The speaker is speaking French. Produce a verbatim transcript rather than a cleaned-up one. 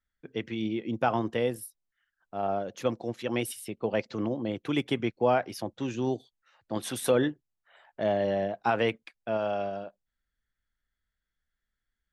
Et puis, une parenthèse, euh, tu vas me confirmer si c'est correct ou non, mais tous les Québécois, ils sont toujours dans le sous-sol euh, avec euh,